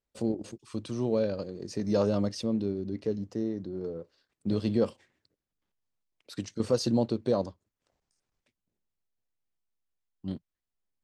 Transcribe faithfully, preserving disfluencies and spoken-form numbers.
Faut faut faut toujours, ouais, heu, essayer de garder un maximum de de qualité et de, heu, de rigueur. Parce que tu peux facilement te perdre. Mmh.